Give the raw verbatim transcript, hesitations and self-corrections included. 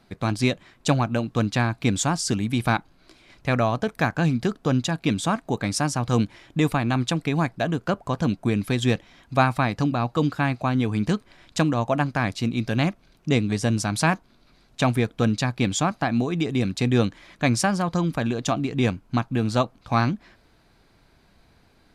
toàn diện trong hoạt động tuần tra kiểm soát xử lý vi phạm. Theo đó, tất cả các hình thức tuần tra kiểm soát của cảnh sát giao thông đều phải nằm trong kế hoạch đã được cấp có thẩm quyền phê duyệt và phải thông báo công khai qua nhiều hình thức, trong đó có đăng tải trên Internet để người dân giám sát. Trong việc tuần tra kiểm soát tại mỗi địa điểm trên đường, cảnh sát giao thông phải lựa chọn địa điểm mặt đường rộng, thoáng,